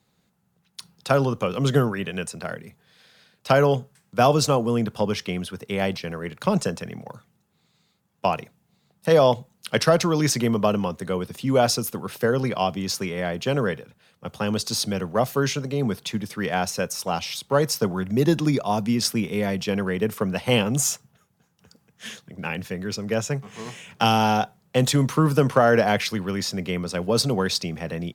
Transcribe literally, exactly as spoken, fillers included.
Title of the post. I'm just going to read it in its entirety. Title, Valve is not willing to publish games with A I-generated content anymore. Body. Hey all, I tried to release a game about a month ago with a few assets that were fairly obviously A I-generated. My plan was to submit a rough version of the game with two to three assets slash sprites that were admittedly obviously A I-generated from the hands, like nine fingers, I'm guessing, uh-huh. uh, and to improve them prior to actually releasing the game, as I wasn't aware Steam had any